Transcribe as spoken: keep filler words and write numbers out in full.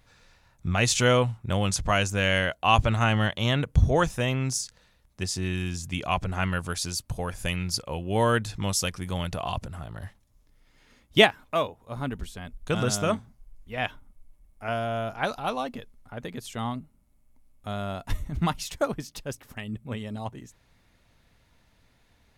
Maestro, no one surprised there. Oppenheimer and Poor Things. This is the Oppenheimer versus Poor Things award. Most likely going to Oppenheimer. Yeah. Oh, one hundred percent. Good um, list, though. Yeah. Uh, I I like it. I think it's strong. Uh, Maestro is just randomly in all these.